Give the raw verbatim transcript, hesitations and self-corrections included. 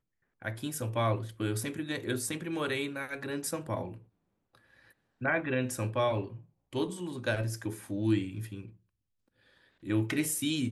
Aqui em São Paulo, tipo, eu sempre, gan- eu sempre morei na Grande São Paulo. Na Grande São Paulo, todos os lugares que eu fui, enfim, eu cresci